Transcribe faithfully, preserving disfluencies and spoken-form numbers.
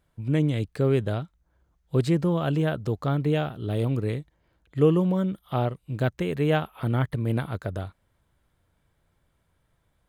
ᱵᱷᱟᱵᱽᱱᱟᱧ ᱟᱹᱭᱠᱟᱹᱣ ᱮᱫᱟ ᱚᱡᱮᱫᱚ ᱟᱞᱮᱭᱟᱜ ᱫᱳᱠᱟᱱ ᱨᱮᱭᱟᱜ ᱞᱟᱭᱚᱝ ᱨᱮ ᱞᱚᱞᱚᱢᱟᱱ ᱟᱨ ᱜᱟᱛᱮᱜ ᱨᱮᱭᱟᱜ ᱟᱱᱟᱴ ᱢᱮᱱᱟᱜ ᱟᱠᱟᱫᱟ ᱾